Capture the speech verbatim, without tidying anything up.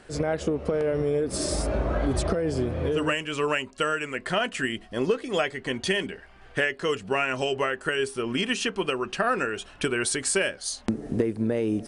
As an actual player, I mean, it's it's crazy. It, the Rangers are ranked third in the country and looking like a contender. Head coach Brian Hobart credits the leadership of the returners to their success. They've made